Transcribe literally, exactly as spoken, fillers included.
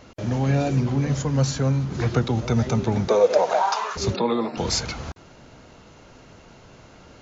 No voy a dar ninguna información respecto a lo que ustedes me están preguntando hasta el momento. Eso es todo lo que les puedo decir.